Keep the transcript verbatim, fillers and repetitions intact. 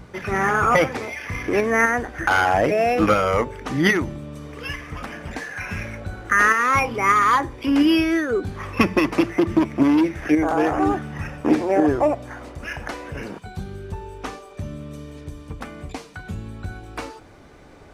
No. Hey. You're not. I big. love you. I love you. Me too, baby. Me too.